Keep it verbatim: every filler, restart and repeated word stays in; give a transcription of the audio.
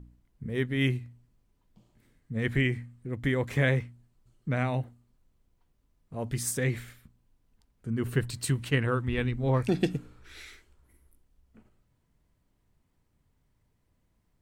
maybe, maybe it'll be okay now. I'll be safe. The new fifty-two can't hurt me anymore.